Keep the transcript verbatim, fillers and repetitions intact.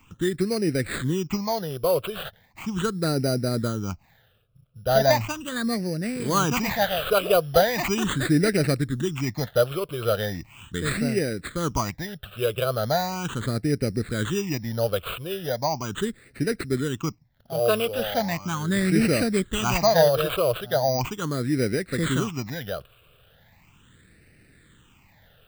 Puis tout le monde est vacciné, tout le monde est bon. Tu sais, si vous êtes dans, dans, dans, dans, dans, dans la... personne qui a la mort au nez. Ouais, tu sais, ça regarde bien, tu sais, c'est là que la santé publique dit, écoute, c'est à vous autres les oreilles. Mais si euh, tu fais un party, puis qu'il y a grand-maman, sa santé est un peu fragile, il y a des non-vaccinés, il y a bon, ben tu sais, c'est là que tu peux dire, écoute, On, on connaît tout ça maintenant, on a un ça des thèmes. C'est ça, on sait, on sait comment vivre avec, fait que c'est juste de dire, regarde.